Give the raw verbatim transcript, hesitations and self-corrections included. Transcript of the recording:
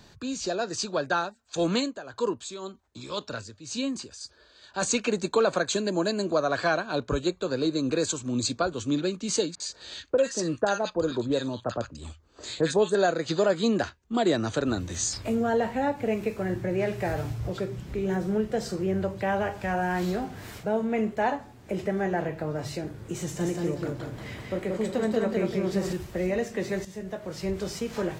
propicia la desigualdad, fomenta la corrupción y otras deficiencias. Así criticó la fracción de Morena en Guadalajara al proyecto de Ley de Ingresos Municipal dos mil veintiséis, presentada por el gobierno tapatío. Es voz de la regidora Guinda, Mariana Fernández. En Guadalajara creen que con el predial caro o que las multas subiendo cada, cada año va a aumentar el tema de la recaudación, y se están, se están equivocando. equivocando. Porque, Porque justamente, justamente lo que dijimos es el predial les creció el sesenta por ciento, sí, por la